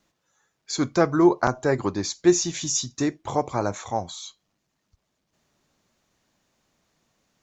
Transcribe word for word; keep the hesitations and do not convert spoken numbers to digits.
Ce tableau intègre des spécificités propres à la France.